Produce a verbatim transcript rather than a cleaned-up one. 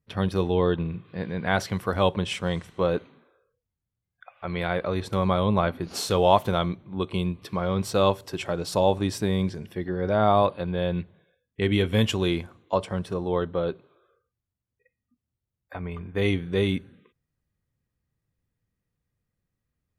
turn to the Lord and, and, and ask Him for help and strength. But I mean, I at least know in my own life, it's so often I'm looking to my own self to try to solve these things and figure it out, and then maybe eventually I'll turn to the Lord. But I mean, they they